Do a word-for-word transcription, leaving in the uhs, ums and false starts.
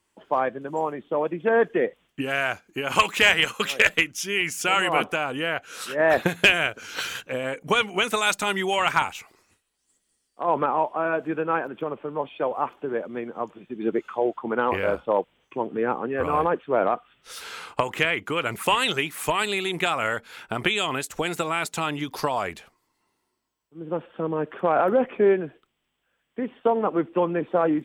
five in the morning, so I deserved it. Yeah, yeah, okay, okay. Jeez, sorry about that, yeah. Yeah. uh, when, when's the last time you wore a hat? Oh, man, uh, the other night at the Jonathan Ross show after it, I mean, obviously it was a bit cold coming out yeah. there, so I plonked me hat on. Yeah, right. no, I like to wear hats. Okay, good. And finally, finally, Liam Gallagher, and be honest, when's the last time you cried? When was the last time I cried? I reckon this song that we've done, this Are You